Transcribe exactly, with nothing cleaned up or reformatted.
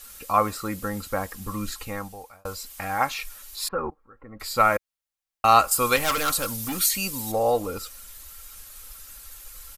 obviously brings back Bruce Campbell as Ash. So freaking excited. Uh, so they have announced that Lucy Lawless